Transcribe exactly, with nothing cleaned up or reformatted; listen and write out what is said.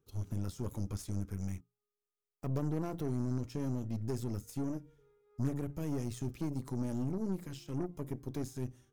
nella sua compassione per me. Abbandonato in un oceano di desolazione, mi aggrappai ai suoi piedi come all'unica scialuppa che potesse